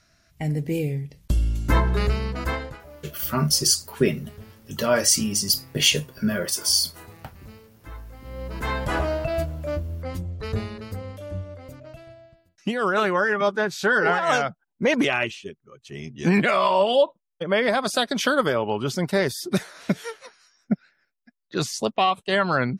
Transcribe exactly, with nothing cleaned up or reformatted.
and the beard. Francis Quinn, the diocese's Bishop Emeritus. You're really worried about that shirt, well, aren't you? Maybe I should go change it. No. Maybe have a second shirt available just in case. Just slip off camera and